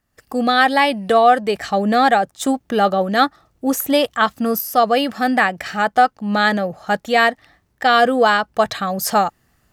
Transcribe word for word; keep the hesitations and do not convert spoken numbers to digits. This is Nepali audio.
कुमारलाई डर देखाउन र चुप लगाउन उसले आफ्नो सबैभन्दा घातक मानव हतियार कारुआ पठाउँछ।